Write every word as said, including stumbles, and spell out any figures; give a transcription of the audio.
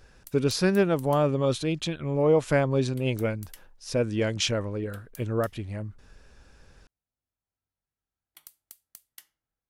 "The descendant of one of the most ancient and loyal families in England," said the young Chevalier, interrupting him.